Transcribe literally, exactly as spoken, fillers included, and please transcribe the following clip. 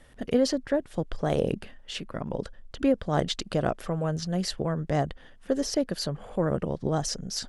But it is a dreadful plague, she grumbled, to be obliged to get up from one's nice warm bed for the sake of some horrid old lessons.